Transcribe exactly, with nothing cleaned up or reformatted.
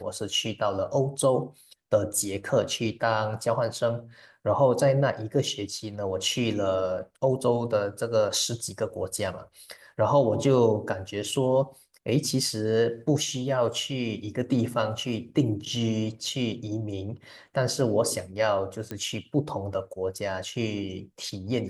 我是去到了欧洲的捷克去当交换生，然后在那一个学期呢，我去了欧洲的这个十几个国家嘛，然后我就感觉说，诶，其实不需要去一个地方去定居、去移民，但是我想要就是去不同的国家去体验